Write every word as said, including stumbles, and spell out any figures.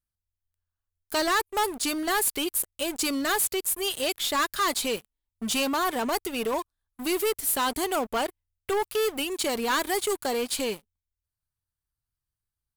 કલાત્મક જિમ્નાસ્ટિક્સ એ જિમ્નાસ્ટિક્સની એક શાખા છે જેમાં રમતવીરો વિવિધ સાધનો પર ટૂંકી દિનચર્યા રજૂ કરે છે.